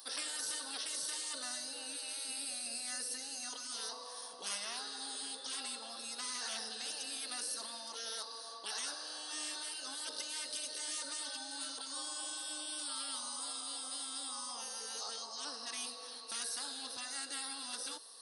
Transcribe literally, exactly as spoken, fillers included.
يحاسب حسابا يسيرا وينقلب إلى أهله مسرورا وأما من أوتي كتابه وراء ظهره فسوف يدعو